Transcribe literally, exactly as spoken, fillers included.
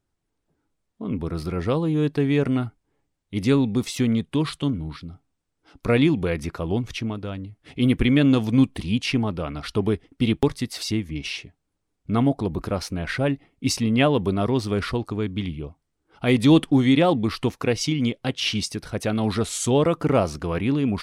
Он бы раздражал ее, это верно, и делал бы все не то, что нужно. Пролил бы одеколон в чемодане, и непременно внутри чемодана, чтобы перепортить все вещи. Намокла бы красная шаль и слиняла бы на розовое шелковое белье. А идиот уверял бы, что в красильне очистят, хотя она уже сорок раз говорила ему,